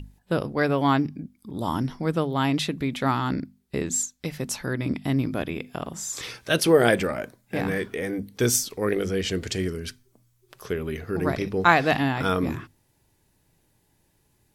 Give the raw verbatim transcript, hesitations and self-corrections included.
the where the lawn lawn where the line should be drawn is if it's hurting anybody else. That's where I draw it. Yeah. And it, and this organization in particular is clearly hurting right. people. I, the, I, um, yeah.